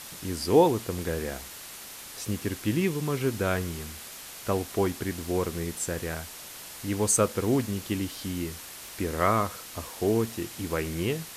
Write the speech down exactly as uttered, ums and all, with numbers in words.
и золотом горя, с нетерпеливым ожиданием толпой придворные царя, его сотрудники лихие, в пирах, охоте и войне